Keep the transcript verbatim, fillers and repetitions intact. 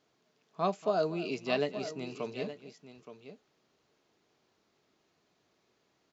How far away is Jalan Isnin from here?